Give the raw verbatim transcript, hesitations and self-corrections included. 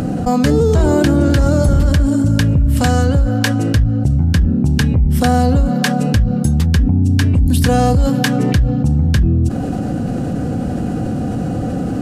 Aumentando love, fala, fala, nos traga.